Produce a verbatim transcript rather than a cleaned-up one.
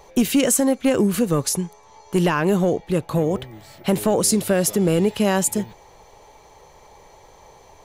I firserne bliver Uffe voksen. Det lange hår bliver kort. Han får sin første mandekæreste.